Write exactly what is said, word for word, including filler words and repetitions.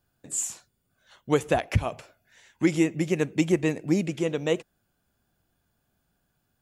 with that cup. We get, begin to, begin, we begin to make